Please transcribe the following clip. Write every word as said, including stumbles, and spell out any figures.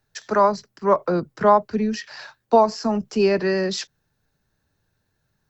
pró- pró- próprios possam ter